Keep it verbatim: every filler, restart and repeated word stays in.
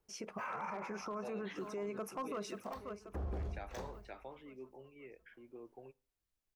系统呢，还是说就是直接一个操作系统？甲方甲方是一个工业，是一个工